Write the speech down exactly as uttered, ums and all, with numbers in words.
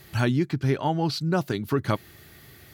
how you could pay almost nothing for coverage.